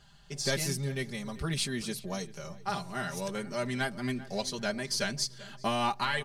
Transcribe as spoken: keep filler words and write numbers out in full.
It's That's skin. his new nickname. I'm pretty sure he's just white, though. Oh, all right. Well, then, I mean, that, I mean, also that makes sense. Uh, I